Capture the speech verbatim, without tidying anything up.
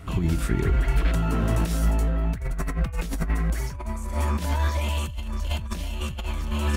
queen for you.